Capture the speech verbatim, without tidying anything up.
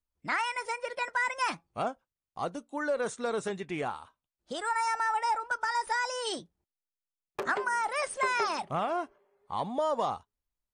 நான் என்ன செஞ்சிருக்கேன்னு பாருங்க. அதுக்குள்ள ரெஸ்லரை செஞ்சிட்டியா? ஹிரோனயாமா விட ரொம்ப பலசாலி. அம்மா ரெஸ்லர். அம்மாவா?